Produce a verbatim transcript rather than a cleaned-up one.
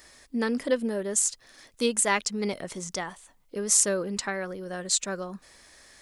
None could have noticed the exact minute of his death. It was so entirely without a struggle.